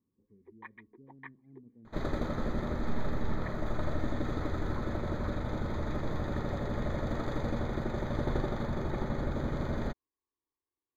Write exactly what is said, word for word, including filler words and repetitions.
di adesione hanno